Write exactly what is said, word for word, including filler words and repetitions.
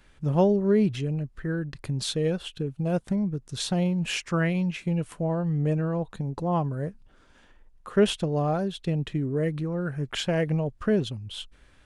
The whole region appeared to consist of nothing but the same strange uniform mineral conglomerate, crystallized into regular hexagonal prisms.